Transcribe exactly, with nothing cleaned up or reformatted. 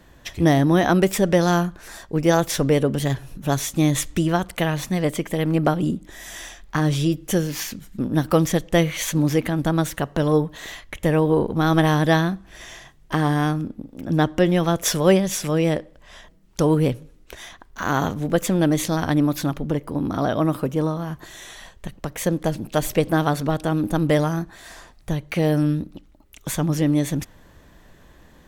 Ne, moje ambice byla udělat sobě dobře. Vlastně zpívat krásné věci, které mě baví. A žít na koncertech s muzikantama, s kapelou, kterou mám ráda. A naplňovat svoje, svoje touhy. A vůbec jsem nemyslela ani moc na publikum, ale ono chodilo a tak pak jsem, ta, ta zpětná vazba tam, tam byla, tak um, samozřejmě jsem